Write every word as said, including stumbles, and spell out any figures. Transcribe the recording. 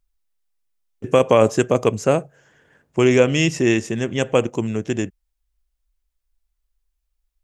C'est pas, par- c'est pas comme ça. Polygamie, c'est, c'est- il n'y a pas de communauté de